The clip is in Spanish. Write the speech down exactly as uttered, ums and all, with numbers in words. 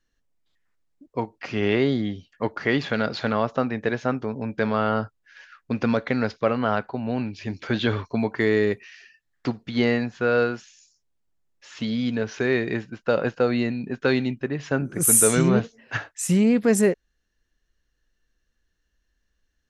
Ok, ok, suena, suena bastante interesante, un, un tema, un tema que no es para nada común, siento yo, como que tú piensas, sí, no sé, es- está, está bien, está bien interesante, cuéntame Sí, más. sí, pues eh,